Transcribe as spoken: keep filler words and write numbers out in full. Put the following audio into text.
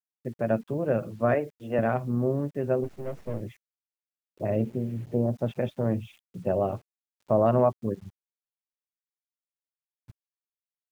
temperatura vai gerar muitas alucinações. É aí que tem essas questões dela falar uma coisa.